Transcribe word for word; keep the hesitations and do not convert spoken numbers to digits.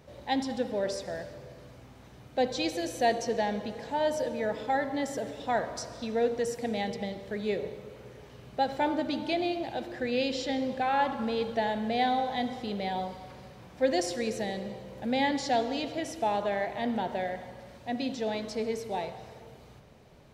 and to divorce her. But Jesus said to them, "Because of your hardness of heart, he wrote this commandment for you. But from the beginning of creation, God made them male and female. For this reason, a man shall leave his father and mother and be joined to his wife,